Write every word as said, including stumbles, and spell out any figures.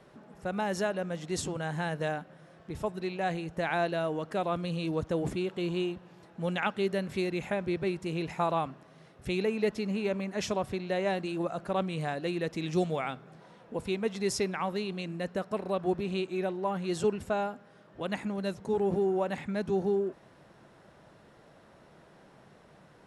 فما زال مجلسنا هذا بفضل الله تعالى وكرمه وتوفيقه منعقدا في رحاب بيته الحرام في ليلة هي من أشرف الليالي وأكرمها، ليلة الجمعة، وفي مجلس عظيم نتقرب به إلى الله زلفى ونحن نذكره ونحمده